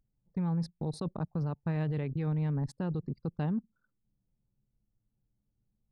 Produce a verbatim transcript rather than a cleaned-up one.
optimálny spôsob, ako zapájať regióny a mestá do týchto tém?